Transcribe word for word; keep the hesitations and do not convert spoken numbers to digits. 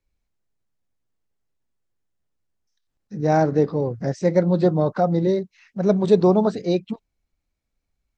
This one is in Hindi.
यार देखो, वैसे अगर मुझे मौका मिले, मतलब मुझे दोनों में से एक चूज,